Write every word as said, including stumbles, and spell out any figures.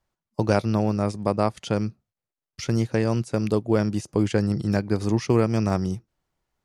"Ogarnął nas badawczem, przenikającem do głębi spojrzeniem i nagle wzruszył ramionami."